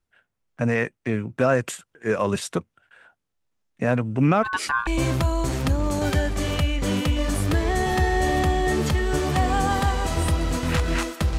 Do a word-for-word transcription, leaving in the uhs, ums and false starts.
Hani e, gayet e, alıştım. Yani bunlar